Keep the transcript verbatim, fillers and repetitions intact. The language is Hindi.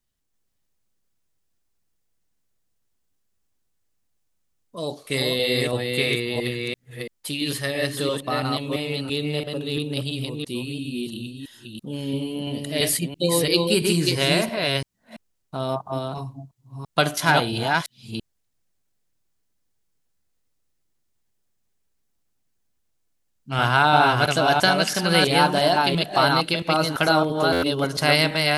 Okay okay. चीज है जो पानी में गिरने पर भी नहीं होती। हम्म, ऐसी तो एक ही चीज है। अ, अ, परछाई या। हाँ, मतलब अचानक से मुझे याद आया कि मैं पानी के पास खड़ा हूँ तो ये परछाई है मैं